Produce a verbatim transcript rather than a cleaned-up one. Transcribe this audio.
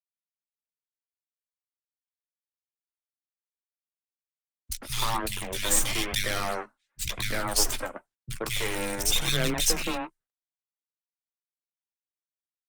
Ah, ok, entonces sí, te va, te va a gustar. Porque realmente sí,